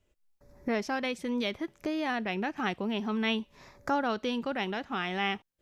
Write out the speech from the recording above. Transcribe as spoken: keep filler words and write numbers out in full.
Rồi sau đây xin giải thích cái đoạn đối thoại của ngày hôm nay. Câu đầu tiên của đoạn đối thoại là